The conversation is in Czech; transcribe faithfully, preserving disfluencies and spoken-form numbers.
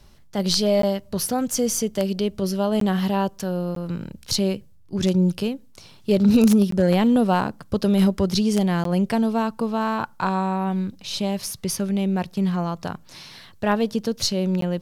Takže poslanci si tehdy pozvali nahrát uh, tři úředníky. Jedním z nich byl Jan Novák, potom jeho podřízená Lenka Nováková a šéf spisovny Martin Halata. Právě tito tři měli